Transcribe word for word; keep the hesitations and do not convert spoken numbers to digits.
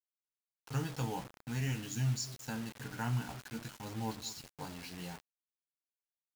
Кроме того, мы реализуем специальные программы открытых возможностей в плане жилья.